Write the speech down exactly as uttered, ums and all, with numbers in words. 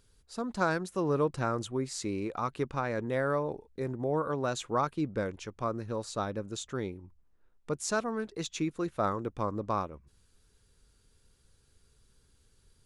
Sometimes the little towns we see occupy a narrow and more or less rocky bench upon the hillside of the stream, but settlement is chiefly found upon the bottom.